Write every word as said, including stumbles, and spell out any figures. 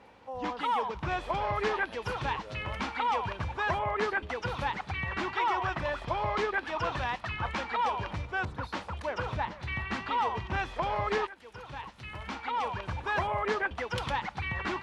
You can get with this, or you can get with that. You can get with this, or you can get with that. You can get with this, or you can get with that. I think you get with this, cause this is where it's at. You can get with this, or you can get with that. You can get with this, or you can get with that.